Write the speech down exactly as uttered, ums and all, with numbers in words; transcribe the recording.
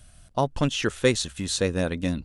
I'll punch your face if you say that again.